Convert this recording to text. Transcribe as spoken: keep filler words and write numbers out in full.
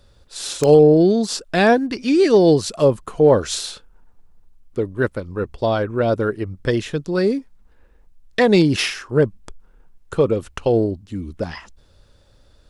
"Soles and eels, of course," the Gryphon replied rather impatiently. "Any shrimp could have told you that."